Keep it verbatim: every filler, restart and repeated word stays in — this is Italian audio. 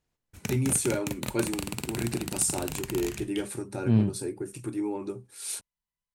L'inizio è un- quasi un, un rito di passaggio che, che devi affrontare quando Mm. sei in quel tipo di mondo.